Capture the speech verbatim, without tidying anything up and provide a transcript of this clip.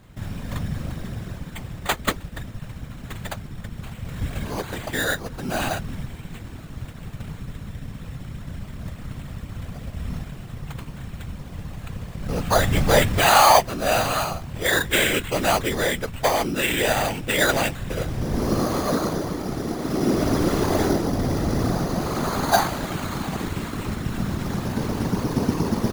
We'll secure it with the knot. The braking brake valve and the uh, air gauge will now be ready to plumb the, um, the airline system.